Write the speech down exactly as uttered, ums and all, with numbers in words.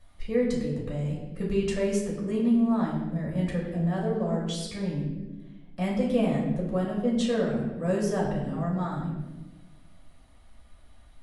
appeared to be the bay, could be traced the gleaming line where entered another large stream, and again the Buenaventura rose up in our mind.